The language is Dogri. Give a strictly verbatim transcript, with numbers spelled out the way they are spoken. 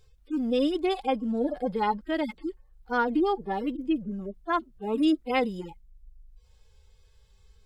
कि नेही दे एगमोर अजायब घरै च आडियो गाइड दी गुणवत्ता बड़ी भैड़ी ऐ।